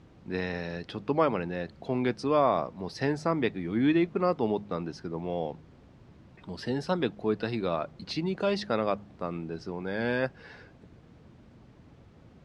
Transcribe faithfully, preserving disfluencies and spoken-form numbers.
でちょっと前までね、今月はもうせんさんびゃく余裕でいくなと思ったんですけども、もうせんさんびゃく超えた日がいち、にかいしかなかったんですよね。